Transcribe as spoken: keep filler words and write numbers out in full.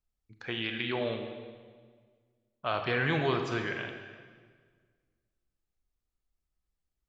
你可以利用呃别人用过的资源，